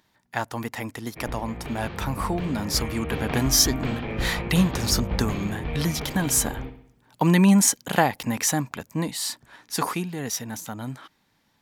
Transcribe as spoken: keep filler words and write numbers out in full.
är att om vi tänkte likadant med pensionen som vi gjorde med bensin, det är inte en så dum liknelse. Om ni minns räkneexemplet nyss så skiljer det sig nästan en